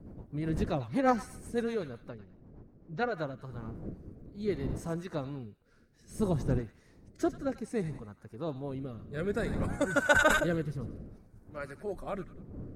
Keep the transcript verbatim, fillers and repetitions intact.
見る時間を減らせるようになったんよ。だらだらとな家でさんじかん過ごしたりちょっとだけせえへんくなったけど、もう今やめたいんやろやめてしまった。まあじゃあ効果ある